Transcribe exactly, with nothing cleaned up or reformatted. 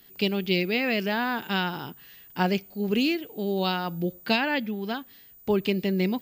que nos lleve, ¿verdad?, a, a descubrir o a buscar ayuda, porque entendemos